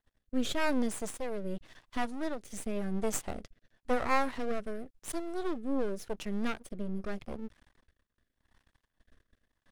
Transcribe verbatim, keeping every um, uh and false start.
We shall necessarily have little to say on this head. There are, however, some little rules which are not to be neglected.